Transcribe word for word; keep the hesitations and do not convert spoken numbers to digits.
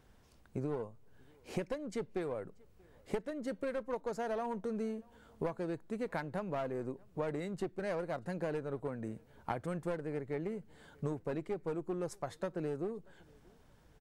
ఇదిగో హితం చెప్పేవాడు. హితం చెప్పేటప్పుడు ఒక్కోసారి ఎలా ఉంటుంది, ఒక వ్యక్తికి కంఠం బాలేదు, వాడు ఏం చెప్పినా ఎవరికి అర్థం కాలేదు అనుకోండి, అటువంటి వాడి దగ్గరికి వెళ్ళి నువ్వు పలికే పలుకుల్లో స్పష్టత లేదు,